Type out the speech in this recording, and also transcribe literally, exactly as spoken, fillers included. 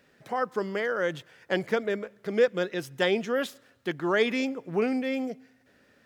Apart from marriage and commitment, it's dangerous, degrading, wounding,